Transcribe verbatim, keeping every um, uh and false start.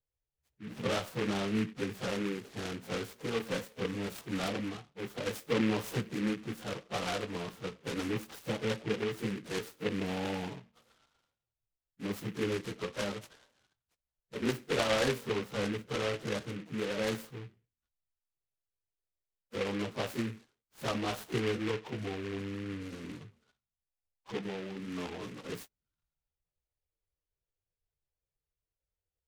razonadito y sabe, ¿sabes qué? O sea, esto no es un arma, o sea, esto no se tiene que usar para arma, o sea, tenemos que estar de acuerdo en que esto no, no se tiene que tocar. Él esperaba eso, o sea, él esperaba que la gente llegara a eso, pero no fue así, o sea, más que verlo como un, como un, no, no, es